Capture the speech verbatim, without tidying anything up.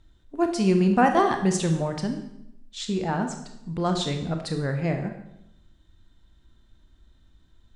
"What do you mean by that, Mister Morton?" she asked, blushing up to her hair.